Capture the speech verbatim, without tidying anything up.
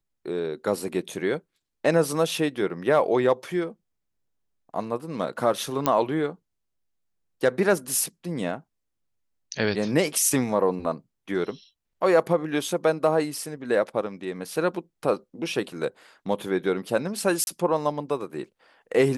e, gaza getiriyor. En azından şey diyorum ya, o yapıyor, anladın mı? Karşılığını alıyor. Ya biraz disiplin ya. Ya Evet. ne eksiğim var ondan diyorum. O yapabiliyorsa ben daha iyisini bile yaparım diye mesela bu ta- bu şekilde motive ediyorum kendimi. Sadece spor anlamında da değil.